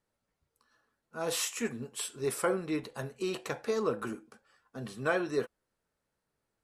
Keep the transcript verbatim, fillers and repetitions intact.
As students they founded an a cappella group and now they are